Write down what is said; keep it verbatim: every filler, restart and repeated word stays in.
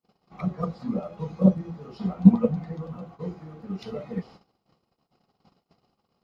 La cápsula atópoca heterosexual, la heterosexual.